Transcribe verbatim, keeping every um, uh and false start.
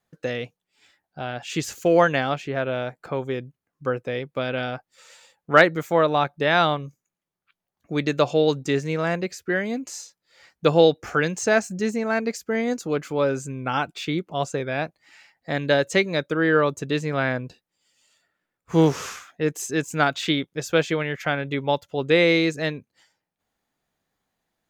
birthday. Uh, she's four now. She had a COVID birthday, but uh, right before lockdown, we did the whole Disneyland experience, the whole Princess Disneyland experience, which was not cheap. I'll say that. And uh, taking a three-year-old to Disneyland, whew, it's it's not cheap, especially when you're trying to do multiple days. And